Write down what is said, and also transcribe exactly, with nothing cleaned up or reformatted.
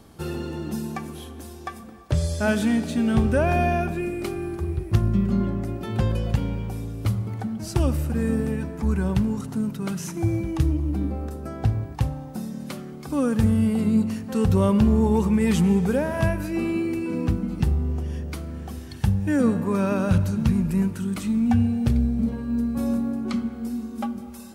A gente não deve sofrer por amor tanto assim. Porém, todo amor, mesmo breve, eu guardo bem dentro de mim.